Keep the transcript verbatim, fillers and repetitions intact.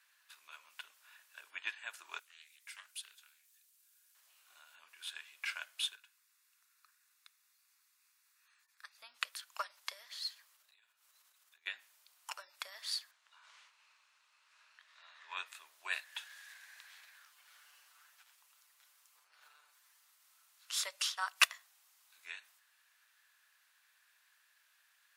for the moment. Uh, we did have the word he traps it, I think. Uh, how would you say he traps it? I think it's Qantas. Again? Qantas. Uh, the word for wet. Sitlak. Again?